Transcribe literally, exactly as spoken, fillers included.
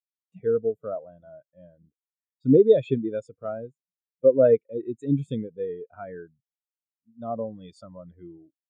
terrible for Atlanta, and so maybe I shouldn't be that surprised. But like, it's interesting that they hired not only someone who